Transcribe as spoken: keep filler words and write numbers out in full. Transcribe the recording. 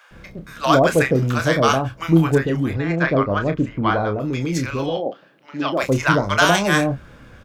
ร้อยเปอร์เซ็นต์เข้าใจป่ะมึงควรจะอยู่ให้แน่ใจก่อนว่าสิบสี่วันแล้วมึงไม่มีเชื้อโรคมึงจะออกไปทีหลังก็ได้ไง